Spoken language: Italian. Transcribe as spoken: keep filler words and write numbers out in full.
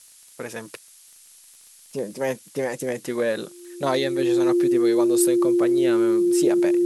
per esempio. Ti, ti, metti, ti, metti, ti metti quello. No, io invece sono più tipo che quando sto in compagnia, sì, vabbè,